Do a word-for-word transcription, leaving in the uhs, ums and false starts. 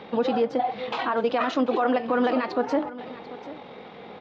বসিয়ে দিয়েছে। আর ওদিকে আমার শুনটু গরম লাগে গরম লাগে নাচ করছে।